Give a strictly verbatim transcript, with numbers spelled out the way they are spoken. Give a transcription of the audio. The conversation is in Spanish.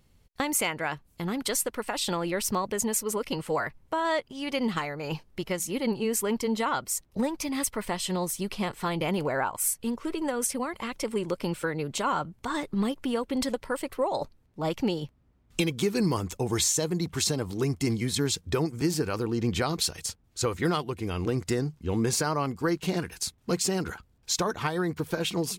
I'm Sandra, and I'm just the professional your small business was looking for. But you didn't hire me because you didn't use LinkedIn Jobs. LinkedIn has professionals you can't find anywhere else, including those who aren't actively looking for a new job, but might be open to the perfect role, like me. In a given month, over seventy percent of LinkedIn users don't visit other leading job sites. So if you're not looking on LinkedIn, you'll miss out on great candidates, like Sandra. Start hiring professionals